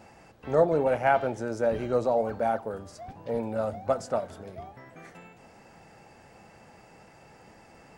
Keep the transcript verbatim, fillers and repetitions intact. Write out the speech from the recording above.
Normally what happens is that he goes all the way backwards and uh, butt stomps me.